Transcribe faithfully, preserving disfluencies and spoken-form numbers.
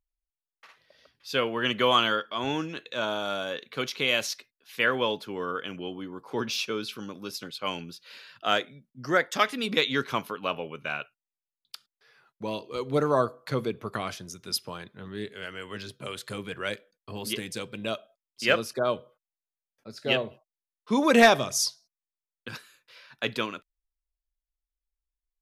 So we're going to go on our own uh, Coach K-esque farewell tour, and will we record shows from listeners' homes? Uh, Greg, talk to me about your comfort level with that. Well, what are our COVID precautions at this point? I mean, I mean we're just post-COVID, right? The whole state's yep. opened up. So yep. let's go. Let's go. Yep. Who would have us? I don't know.